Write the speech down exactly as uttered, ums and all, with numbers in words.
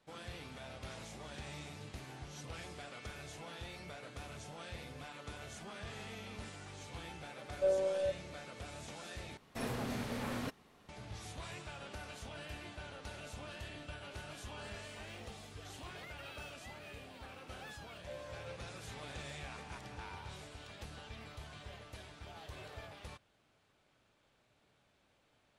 Swing, batter, batter, swing. Swing, batter, batter, swing. Batter, batter, swing. Batter, batter, swing. Swing, batter, batter, swing. Batter, batter, swing. Swing, batter, batter, swing. Batter, batter, swing. Batter, batter, swing. Swing, batter, batter, swing. Batter, batter, swing. Batter, batter, swing.